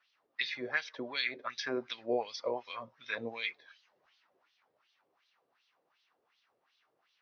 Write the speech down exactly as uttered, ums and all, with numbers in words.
If you have to wait until the war is over, then wait.